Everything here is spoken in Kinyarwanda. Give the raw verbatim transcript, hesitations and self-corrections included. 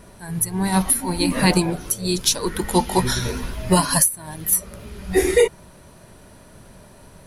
basanzemo yapfuye, hari imiti yica udukoko bahasanze.